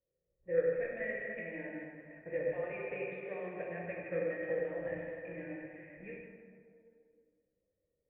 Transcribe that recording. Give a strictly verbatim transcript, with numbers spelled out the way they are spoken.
no equipment, and their bodies being strong, but nothing for mental wellness. And you